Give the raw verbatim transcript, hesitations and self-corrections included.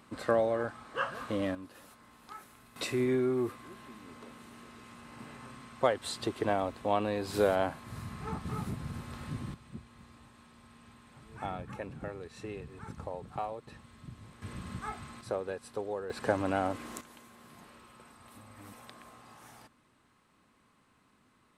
controller and two pipes sticking out. One is uh, I can hardly see it, it's called out, so that's the water is coming out.